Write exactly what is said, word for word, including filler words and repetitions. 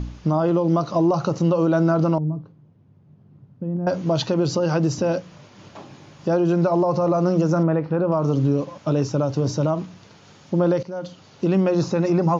nail olmak, Allah katında övülenlerden olmak. Ve yine başka bir sahih hadiste yeryüzünde Allah-u Teala'nın gezen melekleri vardır diyor Aleyhisselatü Vesselam. Bu melekler ilim meclislerine, ilim halk